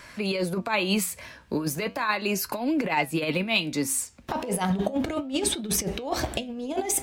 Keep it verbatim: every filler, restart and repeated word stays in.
áreas do país. Os detalhes com Graziele Mendes. Apesar do compromisso do setor, em Minas